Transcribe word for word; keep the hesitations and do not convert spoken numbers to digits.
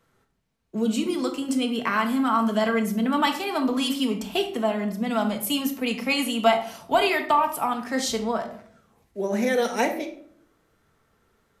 would you be looking to maybe add him on the veterans minimum? I can't even believe he would take the veterans minimum. It seems pretty crazy, but what are your thoughts on Christian Wood? Well, Hannah, I think